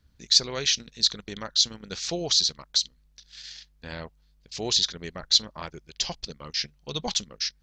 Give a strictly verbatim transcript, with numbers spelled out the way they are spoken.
the acceleration is going to be a maximum and the force is a maximum. Now, the force is going to be a maximum either at the top of the motion or the bottom motion.